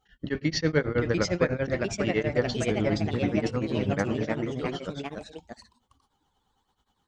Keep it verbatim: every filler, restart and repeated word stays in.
Yo quise beber de la fuente de las y ellas bebieron y bebieron y grandes gritos.